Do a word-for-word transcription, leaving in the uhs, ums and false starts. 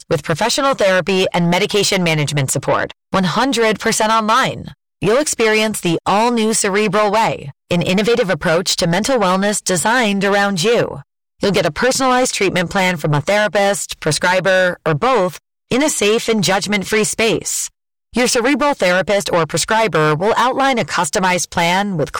with professional therapy and medication management support, one hundred percent online. You'll experience the all-new Cerebral Way, an innovative approach to mental wellness designed around you. You'll get a personalized treatment plan from a therapist, prescriber, or both in a safe and judgment-free space. Your Cerebral therapist or prescriber will outline a customized plan with